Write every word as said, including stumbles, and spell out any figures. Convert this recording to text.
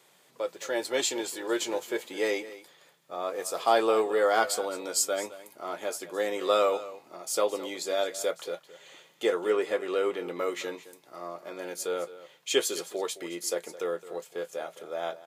but the transmission is the original fifty-eight. Uh, it's a high-low rear axle in this thing. Uh, it has the granny low. Uh, seldom use that except to get a really heavy load into motion. Uh, and then it's a shifts as a four-speed, second, third, fourth, fifth after that.